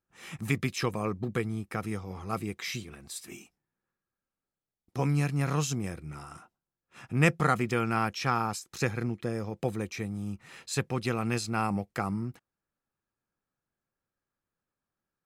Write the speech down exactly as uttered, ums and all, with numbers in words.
vybičoval bubeníka v jeho hlavě k šílenství. Poměrně rozměrná, nepravidelná část přehrnutého povlečení se poděla neznámo kam